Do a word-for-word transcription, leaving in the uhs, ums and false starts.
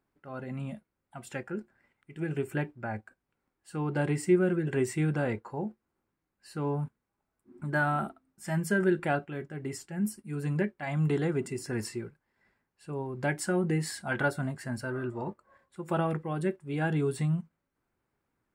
or any obstacle, it will reflect back. So the receiver will receive the echo. So the sensor will calculate the distance using the time delay which is received. So that's how this ultrasonic sensor will work. So for our project we are using